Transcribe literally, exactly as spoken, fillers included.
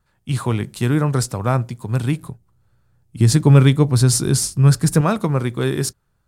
híjole, quiero ir a un restaurante y comer rico. Y ese comer rico, pues es, es, no es que esté mal comer rico, es